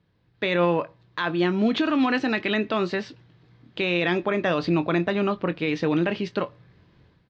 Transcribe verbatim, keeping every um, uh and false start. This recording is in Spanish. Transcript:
pero había muchos rumores en aquel entonces que eran cuarenta y dos y no cuarenta y uno, porque según el registro